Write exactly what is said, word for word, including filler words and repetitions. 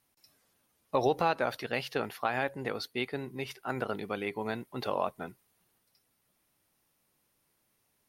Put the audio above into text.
Europa darf die Rechte und Freiheiten der Usbeken nicht anderen Überlegungen unterordnen.